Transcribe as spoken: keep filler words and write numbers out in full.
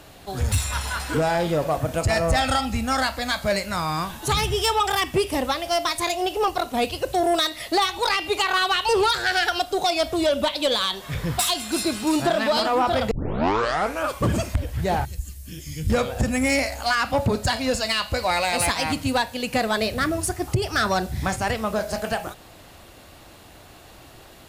Lah iya kok pedhek jajal rong dina ra penak balekno. Saiki ki wong rabi garwane kaya Pak Carik niki memperbaiki keturunan. Lah aku rabi karo awakmu metu kaya tuyul mbak yo lan. Kok gede bunter mbok. Ya. Ya jenenge lah apa bocah ki yo sing apik kok elek-elek. Saiki diwakili garwane namung sekedhik mawon. Mas Tarik monggo sekedhap.